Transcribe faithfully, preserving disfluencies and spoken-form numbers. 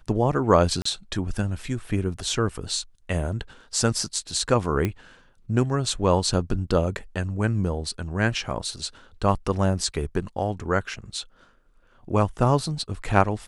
The water rises to within a few feet of the surface, and, since its discovery, numerous wells have been dug and windmills and ranch houses dot the landscape in all directions. While thousands of cattle